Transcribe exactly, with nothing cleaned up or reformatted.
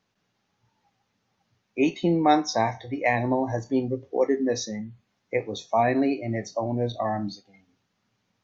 Eighteen months after the animal has been reported missing, it was finally in its owner's arms again.